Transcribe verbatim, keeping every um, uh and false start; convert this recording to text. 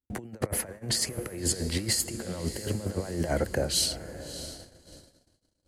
punt de referència paisatgístic en el terme de Vall d'Arques.